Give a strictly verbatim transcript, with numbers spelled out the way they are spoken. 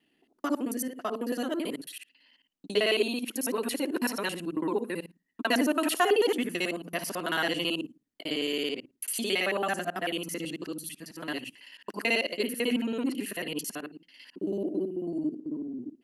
alguns, alguns exatamentos. E aí, tipo, eu gostei do personagem do Grover, mas às vezes eu gostaria de ver um personagem é, fiel às aparências de todos os personagens. Porque ele fez muito diferente, sabe? O, o,